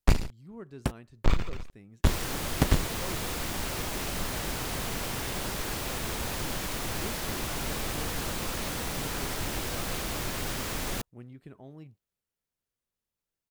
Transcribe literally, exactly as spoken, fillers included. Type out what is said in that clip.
You were designed to do those things. When you can only